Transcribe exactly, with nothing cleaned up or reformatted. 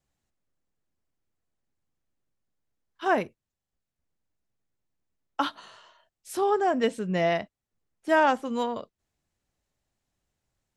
はい。あ、そうなんですね。じゃあ、その、